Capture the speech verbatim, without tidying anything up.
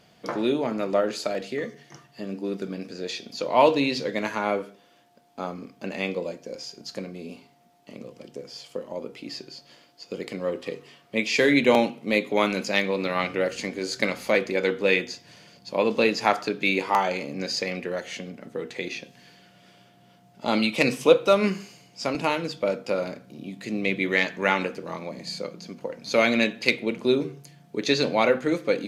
glue on the large side here and glue them in position. So all these are going to have um, an angle like this. It's going to be angled like this for all the pieces so that it can rotate. Make sure you don't make one that's angled in the wrong direction because it's going to fight the other blades. So all the blades have to be high in the same direction of rotation. Um, you can flip them sometimes, but uh, you can maybe round it the wrong way, so it's important. So I'm going to take wood glue, which isn't waterproof, but you